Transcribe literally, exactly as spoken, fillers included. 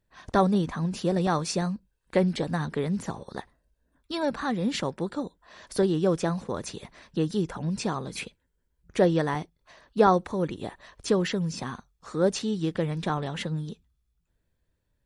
到内堂提了药箱，跟着那个人走了。因为怕人手不够，所以又将伙计也一同叫了去。这一来，药铺里就剩下何七一个人照料生意。